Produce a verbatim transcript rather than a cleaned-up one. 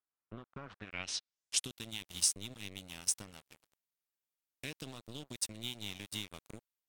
Но каждый раз что-то необъяснимое меня останавливало. Это могло быть мнение людей вокруг,